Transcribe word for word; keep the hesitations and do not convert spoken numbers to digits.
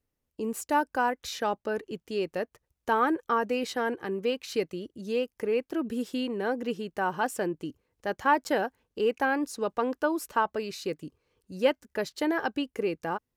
Instacart shopper इत्येतत् तान् आदेशान् अन्वेक्ष्यति ये क्रेतृभिः न गृहीताः सन्ति तथा च एतान् स्वपङ्क्तौ स्थापयिष्यति, यत् कश्चन अपि क्रेता